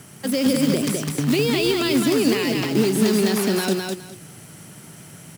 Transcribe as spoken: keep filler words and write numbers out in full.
Fazer residência. Vem aí mais um Inari, o Exame Nacional